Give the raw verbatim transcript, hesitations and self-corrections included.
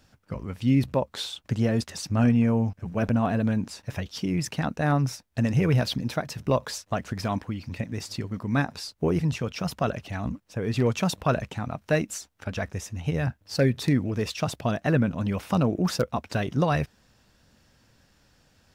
We've got reviews box, videos, testimonial, a webinar element, F A Qs, countdowns. And then here we have some interactive blocks. Like for example, you can connect this to your Google Maps or even to your Trustpilot account. So as your Trustpilot account updates, if I drag this in here, so too will this Trustpilot element on your funnel also update live.